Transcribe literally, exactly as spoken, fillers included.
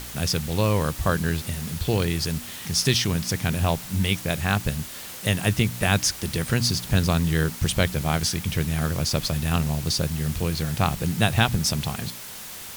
I said below are partners and employees and constituents to kind of help make that happen. And I think that's the difference. It depends on your perspective. Obviously, you can turn the hourglass upside down and all of a sudden your employees are on top. And that happens sometimes.